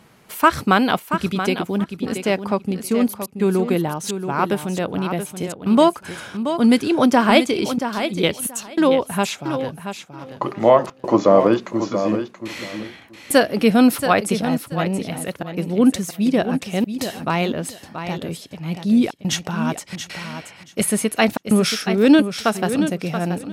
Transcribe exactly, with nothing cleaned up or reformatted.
Fachmann auf Fachmann Gebiet der Gewohnheiten ist der Kognitionspsychologe Lars Schwabe von der Universität Hamburg. Und mit ihm unterhalte ich mich jetzt. Hallo, Herr Schwabe. Guten Morgen, Frau Kosari, ich grüße Sie. Unser Gehirn freut sich, als wenn es etwas Gewohntes wiedererkennt, weil es dadurch Energie einspart. Ist das jetzt einfach nur schön, was unser Gehirn